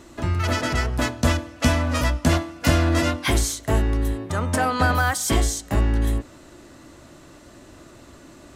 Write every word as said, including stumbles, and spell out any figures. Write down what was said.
Hush up, don't tell mama, shush up.